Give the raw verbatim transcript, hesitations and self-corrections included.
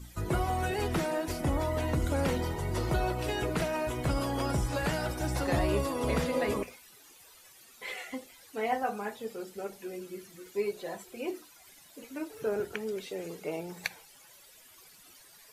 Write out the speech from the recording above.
Guys, I feel like my other mattress was not doing this buffet justice. It looks so, let me show you guys.